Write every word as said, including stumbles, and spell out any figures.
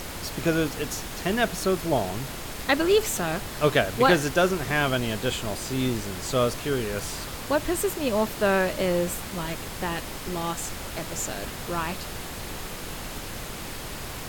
It's because it's, it's ten episodes long. I believe so. Okay, because what? It doesn't have any additional seasons, so I was curious. What pisses me off, though, is, like, that last episode, right?